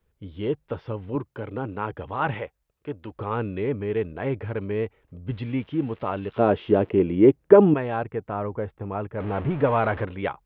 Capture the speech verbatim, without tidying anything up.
ये तसव्वुर करना नागवार है कि दुकान ने मेरे नए घर में बिजली की मुताल्लिका अशिया के लिए कम मयार के तारों का इस्तेमाल करना भी गवारा कर लिया।